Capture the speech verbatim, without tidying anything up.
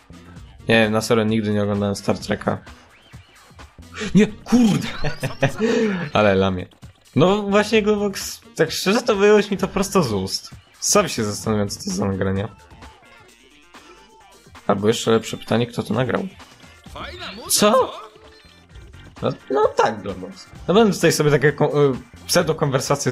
Nie, na serio nigdy nie oglądałem Star Treka. Nie, kurde! Ale lamie. No właśnie, Globox, tak szczerze to wyjąłeś mi to prosto z ust. Sam się zastanawiam, co to za nagrania. Albo jeszcze lepsze pytanie, kto to nagrał. Co? No, no tak, Globox. No będę tutaj sobie takie pseudo konwersacje